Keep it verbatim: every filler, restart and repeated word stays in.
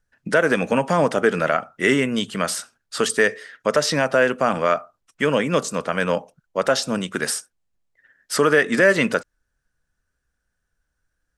誰でもこのパンを食べるなら永遠に生きます。そして私が与えるパンは世の命のための私の肉です。それでユダヤ人たち